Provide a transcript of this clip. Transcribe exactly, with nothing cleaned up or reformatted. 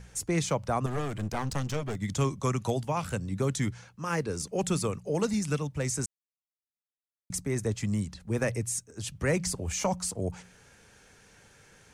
Spare Shop down the road in downtown Joburg. You to go to Goldwagen. You go to Midas, AutoZone. All of these little places, spares that you need, whether it's brakes or shocks or